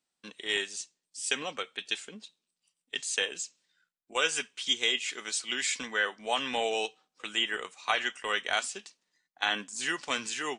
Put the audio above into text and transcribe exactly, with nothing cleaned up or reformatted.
is similar but a bit different. It says, what is the pH of a solution where one mole per liter of hydrochloric acid and zero point zero